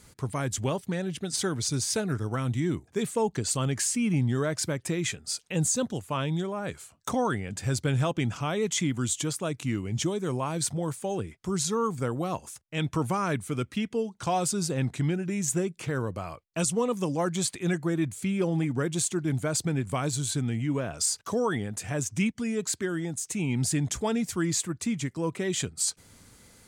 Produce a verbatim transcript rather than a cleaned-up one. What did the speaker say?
provides wealth management services centered around you. They focus on exceeding your expectations and simplifying your life. Corient has been helping high achievers just like you enjoy their lives more fully, preserve their wealth, and provide for the people, causes, and communities they care about. As one of the largest integrated fee-only registered investment advisors in the U S, Corient has deeply experienced teams in twenty-three strategic locations.